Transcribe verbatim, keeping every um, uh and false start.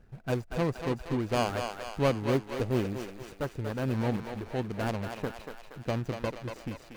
As the telescope to his eye, Blood raked the haze, expecting at any moment to behold the battle in ships. The guns abruptly ceased.